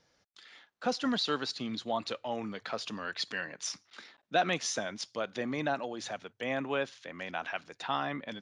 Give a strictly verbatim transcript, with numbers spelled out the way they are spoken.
Customer service teams want to own the customer experience. That makes sense, but they may not always have the bandwidth, they may not have the time, and